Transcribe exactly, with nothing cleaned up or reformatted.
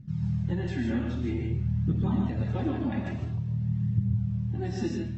And it turned out to be the blank and the photo blank. And I said,